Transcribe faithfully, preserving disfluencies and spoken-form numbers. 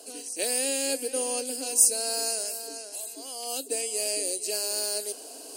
ابن الحسن آماده جنگ